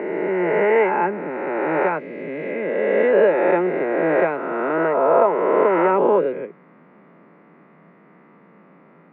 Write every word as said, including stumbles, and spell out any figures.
将将压迫的。